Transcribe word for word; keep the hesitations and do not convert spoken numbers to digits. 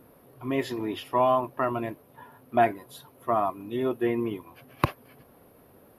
Amazingly strong permanent magnets from neodymium.